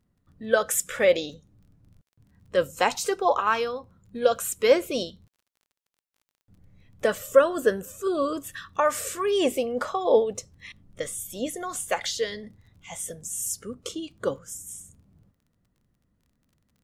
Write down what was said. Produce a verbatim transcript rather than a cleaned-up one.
looks pretty. The vegetable aisle looks busy. The frozen foods are freezing cold. The seasonal section has some spooky ghosts.